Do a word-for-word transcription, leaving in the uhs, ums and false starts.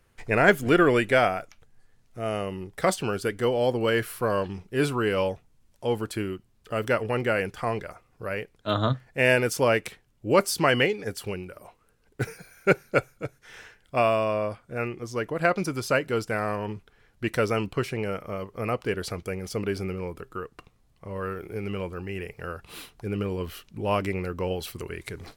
And I've literally got um, customers that go all the way from Israel over to, I've got one guy in Tonga, right? Uh-huh. And it's like, what's my maintenance window? uh, and it's like, what happens if the site goes down because I'm pushing a, a an update or something and somebody's in the middle of their group or in the middle of their meeting or in the middle of logging their goals for the week? And